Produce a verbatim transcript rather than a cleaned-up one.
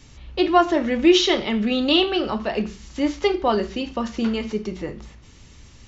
It was a revision and renaming of an existing policy for senior citizens.